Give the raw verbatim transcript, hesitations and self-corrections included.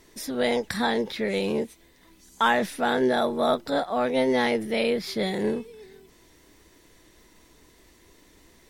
Swing countries are from the local organization